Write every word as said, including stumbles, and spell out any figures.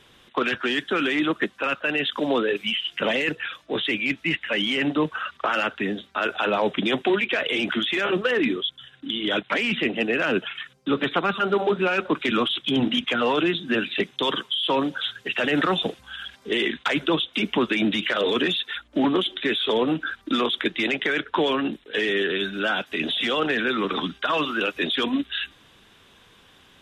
con el proyecto de ley lo que tratan es como de distraer o seguir distrayendo a la, a, a la opinión pública e inclusive a los medios y al país en general. Lo que está pasando es muy grave porque los indicadores del sector son están en rojo. Eh, hay dos tipos de indicadores, unos que son los que tienen que ver con eh, la atención, eh, los resultados de la atención